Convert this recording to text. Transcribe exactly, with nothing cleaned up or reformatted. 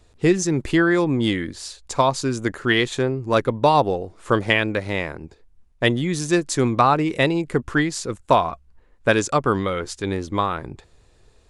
His imperial muse tosses the creation like a bauble from hand to hand, and uses it to embody any caprice of thought that is uppermost in his mind.